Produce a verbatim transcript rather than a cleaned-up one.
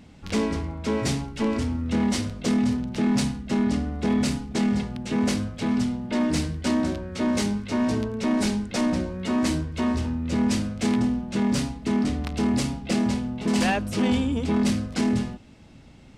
That's me.